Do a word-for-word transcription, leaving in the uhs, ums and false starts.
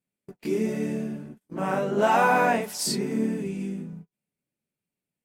give my life to you.